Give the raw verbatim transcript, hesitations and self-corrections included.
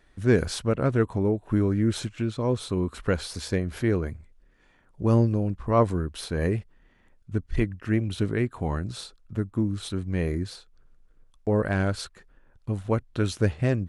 This, but other colloquial usages also express the same feeling. Well-known proverbs say, "The pig dreams of acorns, the goose of maize," or ask, "Of what does the hen